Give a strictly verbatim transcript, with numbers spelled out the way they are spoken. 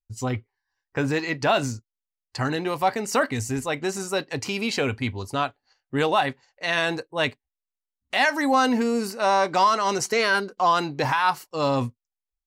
It's like, because it, it does turn into a fucking circus. It's like, this is a, a T V show to people. It's not real life. And like everyone who's uh, gone on the stand on behalf of